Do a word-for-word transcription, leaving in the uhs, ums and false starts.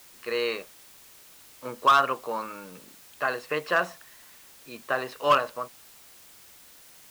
cree un cuadro con tales fechas y tales horas.